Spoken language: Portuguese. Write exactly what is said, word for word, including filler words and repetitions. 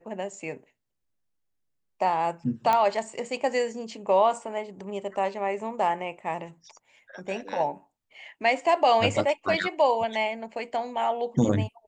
acordar cedo. Tá, tá, ó, já, eu sei que às vezes a gente gosta, né, de dormir até tarde, mas não dá, né, cara? Não tem como. Mas tá bom, Já esse tá até que foi de boa, né? Não foi tão maluco que nem tarde.